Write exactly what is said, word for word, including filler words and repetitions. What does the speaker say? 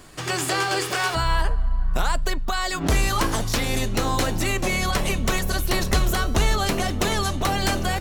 казалось права. А ты полюбила очередного дебила и быстро слишком забыла, как было больно так.